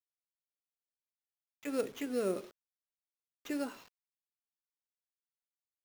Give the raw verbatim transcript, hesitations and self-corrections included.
这个这个这个